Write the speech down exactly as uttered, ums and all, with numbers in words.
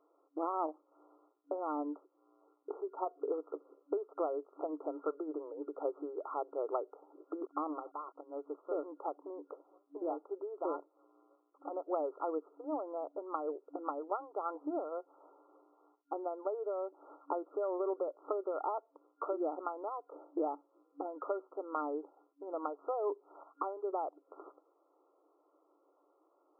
Wow. And he kept, it was basically, I thanked him for beating me because he had to, like, beat on my back, and there's a certain sure. technique, you yeah. know, to do that. Sure. And it was, I was feeling it in my, in my lung down here, and then later, I would feel a little bit further up, close yeah. to my neck, yeah, and close to my, you know, my throat. I ended up